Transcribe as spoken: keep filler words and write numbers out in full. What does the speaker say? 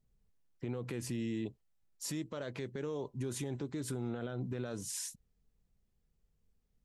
sino que sí, sí, ¿para qué? Pero yo siento que es una la- de las